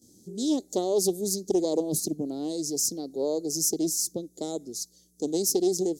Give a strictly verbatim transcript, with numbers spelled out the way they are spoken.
minha causa vos entregarão aos tribunais e às sinagogas e sereis espancados. Também sereis levados